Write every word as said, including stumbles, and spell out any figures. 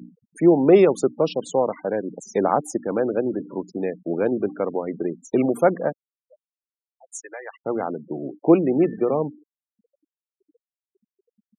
فيهم مية وستاشر سعر حراري بس. العدس كمان غني بالبروتينات وغني بالكربوهيدرات. المفاجأة العدس لا يحتوي على الدهون. كل مية جرام